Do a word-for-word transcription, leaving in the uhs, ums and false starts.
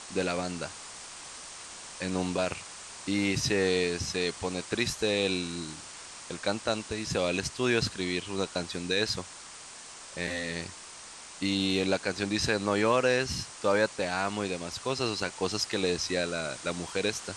de la banda en un bar y se, se pone triste el, el cantante y se va al estudio a escribir una canción de eso. Eh, y la canción dice: no llores, todavía te amo y demás cosas, o sea, cosas que le decía la, la mujer esta.